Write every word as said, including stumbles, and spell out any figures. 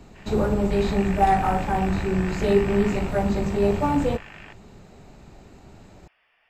to organizations that are trying to save music, for instance, V H one,